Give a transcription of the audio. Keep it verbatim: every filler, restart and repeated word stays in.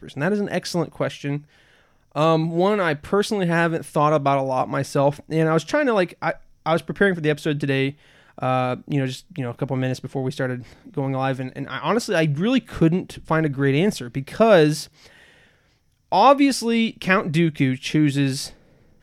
And that is an excellent question. Um, one I personally haven't thought about a lot myself. And I was trying to like, I, I was preparing for the episode today, uh, you know, just, you know, a couple of minutes before we started going live. And, and I honestly, I really couldn't find a great answer because obviously Count Dooku chooses